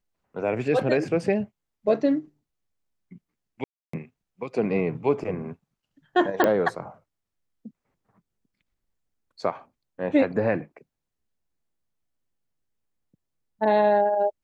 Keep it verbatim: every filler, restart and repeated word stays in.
ما تعرفيش اسم بوتن رئيس روسيا؟ بوتن بوتين ايه بوتين. ماشي ايوه صح. صح ماشي هديها لك. آه